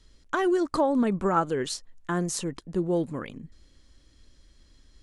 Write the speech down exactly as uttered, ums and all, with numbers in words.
"I will call my brothers," answered the Wolverine.